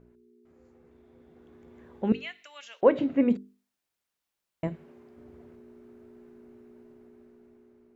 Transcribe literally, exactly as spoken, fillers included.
У меня тоже очень замечательно.